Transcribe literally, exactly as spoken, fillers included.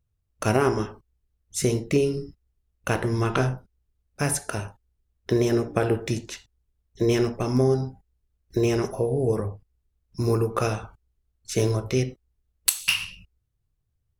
karama, cengting, kato maka, paska, nino pa lutic, nino pa mon, nino ouro, muluka, ceng otit.